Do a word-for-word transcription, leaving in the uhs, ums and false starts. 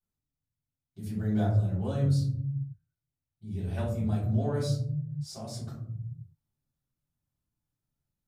If you bring back Leonard Williams, you get a healthy Mike Morris, saw some